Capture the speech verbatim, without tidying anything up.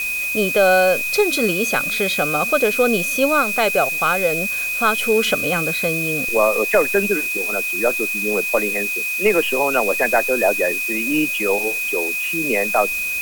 你的政治理想是什么，或者说你希望代表华人发出什么样的声音？我跳入政治的时候呢，主要就是因为 Pauline Hanson。那个时候呢，我相信大家都了解，是一九九七年到